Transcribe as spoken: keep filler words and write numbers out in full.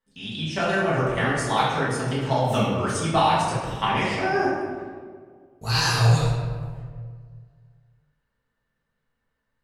eat each other when her parents locked her in something called the Mercy Box to punish her? Wow.